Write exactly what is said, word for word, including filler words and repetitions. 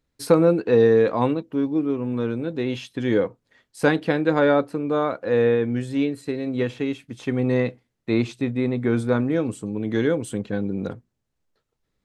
İnsanın eee, anlık duygu durumlarını değiştiriyor. Sen kendi hayatında eee, müziğin senin yaşayış biçimini değiştirdiğini gözlemliyor musun? Bunu görüyor musun kendinde?